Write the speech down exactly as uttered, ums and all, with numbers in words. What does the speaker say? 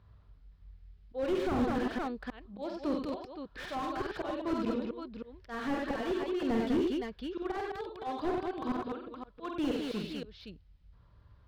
পরিসংখ্যান সংখ্যান বস্তুত সংখ্যা কল্পদ্রুম তাহার কারিগরি নাকি নাকি চূড়ান্ত অঘটন ঘটন ঘটিয়েছি।